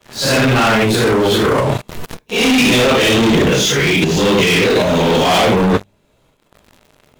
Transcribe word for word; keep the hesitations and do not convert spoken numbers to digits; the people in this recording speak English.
seven nine zero zero. India Family Ministry is located on the Levy